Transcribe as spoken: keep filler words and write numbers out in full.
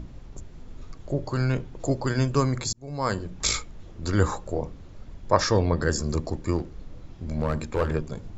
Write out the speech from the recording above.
Кукольный, кукольный домик из бумаги. Пфф, да легко. Пошел в магазин, докупил бумаги туалетной.